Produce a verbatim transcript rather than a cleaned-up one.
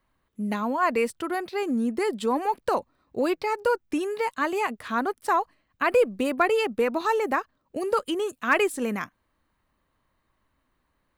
ᱱᱟᱶᱟ ᱨᱮᱥᱴᱳᱨᱮᱱᱴ ᱨᱮ ᱧᱤᱫᱟᱹ ᱡᱚᱢ ᱚᱠᱛᱚ ᱳᱭᱮᱴᱟᱨ ᱫᱚ ᱛᱤᱱᱨᱮ ᱟᱞᱮᱭᱟᱜ ᱜᱷᱟᱨᱚᱸᱡᱽ ᱥᱟᱶ ᱟᱹᱰᱤ ᱵᱮᱵᱟᱹᱲᱤᱡᱼᱮ ᱵᱮᱣᱦᱟᱨ ᱞᱮᱫᱟ ᱩᱱᱫᱚ ᱤᱧᱤᱧ ᱟᱹᱲᱤᱥ ᱞᱮᱱᱟ ᱾